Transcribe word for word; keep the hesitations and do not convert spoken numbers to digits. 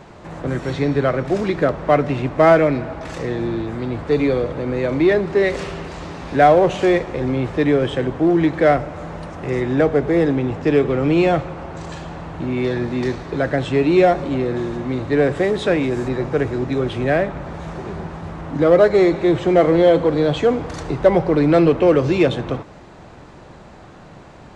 Con el presidente de la República participaron el Ministerio de Medio Ambiente, la O C E, el Ministerio de Salud Pública, el O P P, el Ministerio de Economía, y el, la Cancillería y el Ministerio de Defensa y el director ejecutivo del SINAE. La verdad que, que es una reunión de coordinación, estamos coordinando todos los días estos